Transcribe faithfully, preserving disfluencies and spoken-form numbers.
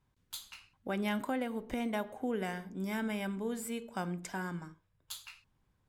Wanyankole hupenda kula nyama ya mbuzi kwa mtama.